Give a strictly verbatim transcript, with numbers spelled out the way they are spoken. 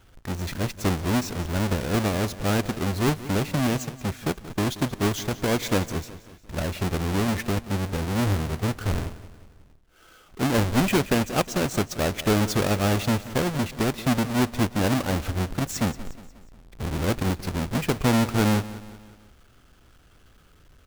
die sich rechts und links entlang der Elbe ausbreitet und so flächenmäßig die viertgrößte Großstadt Deutschlands ist, gleich hinter Millionenstädten wie Berlin, Hamburg und Köln. Um auch Bücherfans abseits der Zweigstellen zu erreichen, folgen die städtischen Bibliotheken einem einfachen Prinzip. Wenn die Leute nicht zu den Büchern kommen können,